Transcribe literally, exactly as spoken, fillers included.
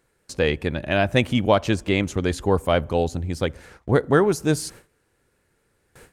mistake. And and I think he watches games where they score five goals, and he's like, where where was this